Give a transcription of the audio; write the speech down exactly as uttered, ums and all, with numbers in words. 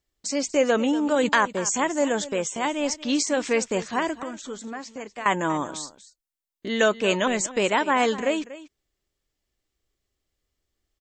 este domingo y, a pesar de los pesares, quiso festejar con sus más cercanos. Lo que no esperaba el rey